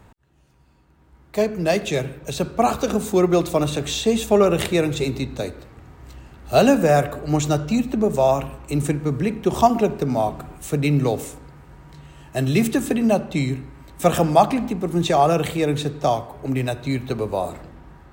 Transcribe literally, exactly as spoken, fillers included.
Cape Nature is 'n pragtige voorbeeld van 'n suksesvolle regeringsentiteit. Hulle werk om ons natuur te bewaar en vir die publiek toeganklik te maak, verdien lof. En liefde vir die natuur vergemaklik die provinsiale regering se taak om die natuur te bewaar.